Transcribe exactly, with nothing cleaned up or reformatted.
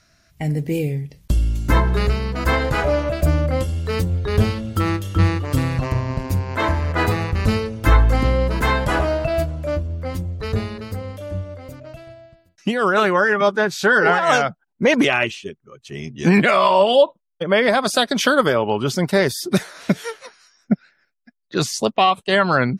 and the Beard. You're really worried about that shirt, well, aren't you? Maybe I should go change it. No. Maybe have a second shirt available just in case. Just slip off camera and